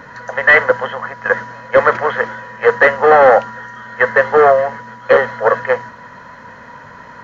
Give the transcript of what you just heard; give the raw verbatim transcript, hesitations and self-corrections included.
A mí nadie me puso Hitler. Yo me puse, yo tengo, yo tengo un el porqué.